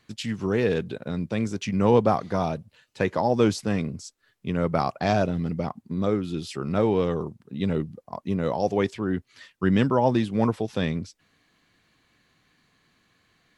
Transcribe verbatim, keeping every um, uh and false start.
that you've read and things that you know about God, take all those things, you know, about Adam and about Moses or Noah or, you know, you know, all the way through, remember all these wonderful things.